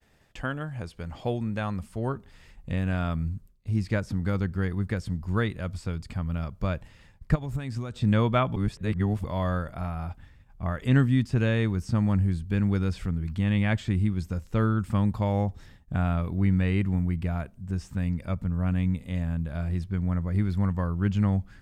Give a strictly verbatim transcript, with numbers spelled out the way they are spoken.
Turner has been holding down the fort, and um, he's got some other great, we've got some great episodes coming up. But a couple of things to let you know about. We've our, uh, our interview today with someone who's been with us from the beginning. Actually, he was the third phone call uh, we made when we got this thing up and running, and uh, he's been one of our, he was one of our original